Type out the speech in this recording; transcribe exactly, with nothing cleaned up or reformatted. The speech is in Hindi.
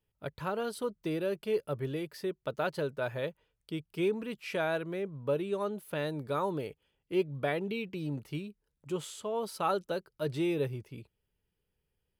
अठारह सौ तेरह के अभिलेख से पता चलता है कि कैम्ब्रिजशायर में बरी ऑन फ़ेन गाँव में एक बैंडी टीम थी जो सौ साल तक अजेय रही थी।